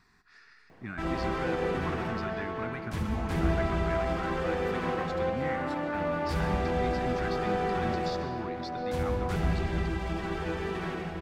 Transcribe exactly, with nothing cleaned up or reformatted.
You know, it's incredible. One of the things I do when I wake up in the morning, I wake up going I think across to the news, and it's interesting the kinds of stories that the algorithms are putting.